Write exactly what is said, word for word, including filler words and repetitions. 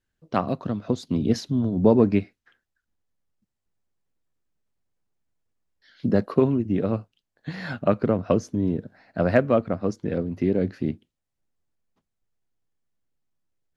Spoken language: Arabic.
بتاع أكرم حسني اسمه بابا جه. ده كوميدي اه. أكرم حسني. أنا بحب أكرم حسني أوي، أنت إيه رأيك فيه؟